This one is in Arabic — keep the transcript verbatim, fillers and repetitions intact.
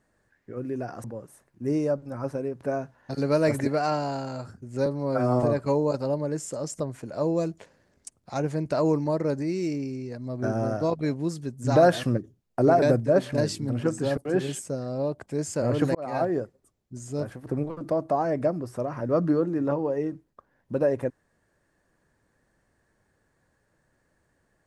يقول لي لا، أصل باظ. ليه يا ابني؟ حصل ايه بتاع؟ خلي بالك اصل. دي بقى زي ما قلت اه. لك، هو طالما لسه اصلا في الاول، عارف انت اول مرة دي لما بي- الموضوع ده بيبوظ بتزعل قوي. دشمل. لا ده بجد الدشمل، انت بتدشمل ما شفتش بالظبط، وش. لسه اه كنت لسه انا اقول اشوفه لك يعني. يعيط. انا بالظبط. شفت ممكن تقعد تعيط جنبه الصراحه. الواد بيقول لي اللي هو ايه، بدأ